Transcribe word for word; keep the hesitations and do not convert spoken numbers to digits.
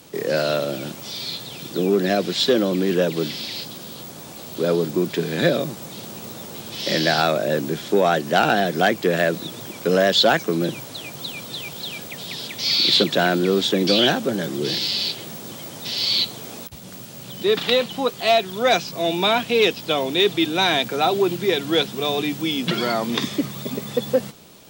uh, they wouldn't have a sin on me that would that would go to hell. And, I, and before I die, I'd like to have the last sacrament. Sometimes those things don't happen that way. They've been put at rest on my headstone. They'd be lying, because I wouldn't be at rest with all these weeds around me.